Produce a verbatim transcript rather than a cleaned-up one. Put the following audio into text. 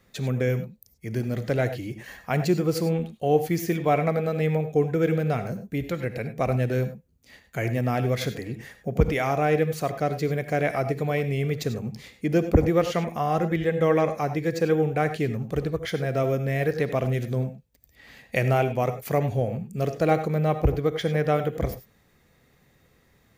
ുമുണ്ട് ഇത് നിർത്തലാക്കി അഞ്ചു ദിവസവും ഓഫീസിൽ വരണമെന്ന നിയമം കൊണ്ടുവരുമെന്നാണ് പീറ്റർ ഡട്ടൺ പറഞ്ഞത്. കഴിഞ്ഞ നാലു വർഷത്തിൽ മുപ്പത്തി ആറായിരം സർക്കാർ ജീവനക്കാരെ അധികമായി നിയമിച്ചെന്നും ഇത് പ്രതിവർഷം ആറ് ബില്യൺ ഡോളർ അധിക ചെലവ് ഉണ്ടാക്കിയെന്നും പ്രതിപക്ഷ നേതാവ് നേരത്തെ പറഞ്ഞിരുന്നു. എന്നാൽ വർക്ക് ഫ്രം ഹോം നിർത്തലാക്കുമെന്ന പ്രതിപക്ഷ നേതാവിന്റെ